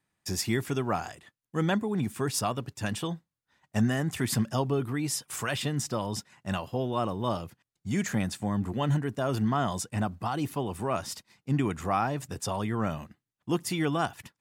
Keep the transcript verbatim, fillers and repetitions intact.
is here for the ride. Remember when you first saw the potential? And then through some elbow grease, fresh installs, and a whole lot of love, you transformed one hundred thousand miles and a body full of rust into a drive that's all your own. Look to your left.